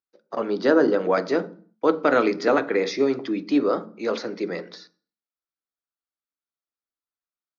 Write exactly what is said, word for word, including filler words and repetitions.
El mitjà del llenguatge pot paralitzar la creació intuïtiva i els sentiments.